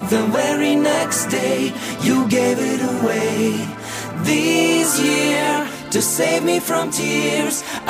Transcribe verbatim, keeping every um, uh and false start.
The very next day, you gave it away. This year, to save me from tears,